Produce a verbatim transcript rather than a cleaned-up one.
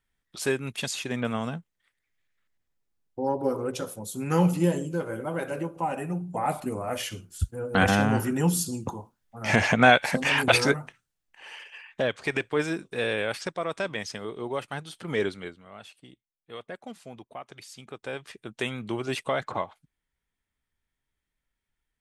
Você não tinha assistido ainda não, né? Boa, boa noite, Afonso. Não vi ainda, velho. Na verdade, eu parei no quatro, eu acho. Eu, eu acho que eu não vi Ah, nem o cinco. Ah, na- se eu não me acho que engano. é, porque depois é, acho que você parou até bem, assim. Eu, eu gosto mais dos primeiros mesmo. Eu acho que eu até confundo quatro e cinco, até eu tenho dúvidas de qual é qual.